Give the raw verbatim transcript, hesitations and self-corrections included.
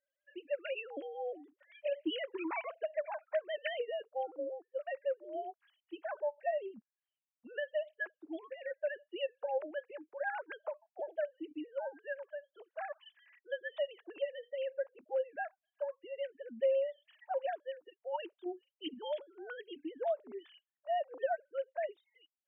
Fica meio... assim, a primeira se acabasse da maneira como o filme acabou, ficava ok. Mas esta segunda era para ser só uma temporada, só com tantos episódios, eu não sei se tu sabes, mas as séries coreanas têm a particularidade de só ter entre dez, aliás, entre oito e doze episódios. É melhor dezasseis.